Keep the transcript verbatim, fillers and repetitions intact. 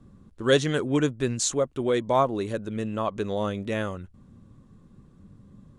The regiment would have been swept away bodily had the men not been lying down.